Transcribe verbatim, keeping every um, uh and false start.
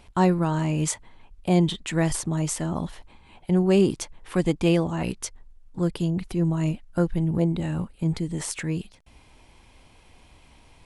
I rise and dress myself and wait for the daylight, looking through my open window into the street.